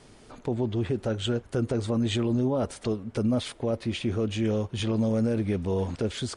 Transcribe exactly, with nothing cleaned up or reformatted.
powoduje także ten tak zwany Zielony Ład. To ten nasz wkład, jeśli chodzi o zieloną energię, bo te wszystkie